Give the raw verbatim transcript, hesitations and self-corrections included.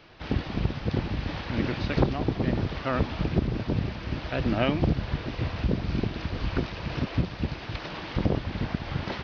A good six knots in current, heading home.